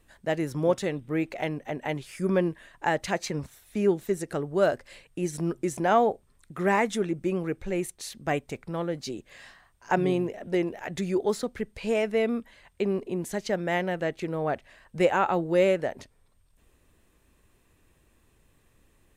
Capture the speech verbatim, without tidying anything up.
that is mortar and brick and, and, and human uh, touch and feel physical work is is now gradually being replaced by technology. I mean, mm. then do you also prepare them in, in such a manner that, you know what, they are aware that